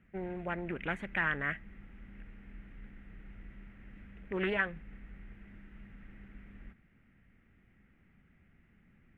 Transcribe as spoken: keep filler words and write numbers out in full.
วันหยุดราชการนะรู้หรือยัง